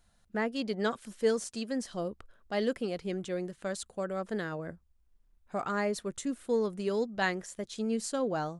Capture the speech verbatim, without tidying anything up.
Maggie did not fulfill Stephen's hope by looking at him during the first quarter of an hour. Her eyes were too full of the old banks that she knew so well,